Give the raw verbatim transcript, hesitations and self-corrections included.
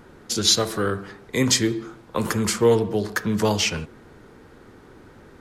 to suffer into uncontrollable convulsion.